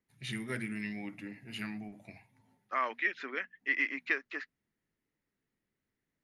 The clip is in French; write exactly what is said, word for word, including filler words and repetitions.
J'ai regardé le numéro deux, j'aime beaucoup. Ah, ok, c'est vrai. Et, et, et qu'est-ce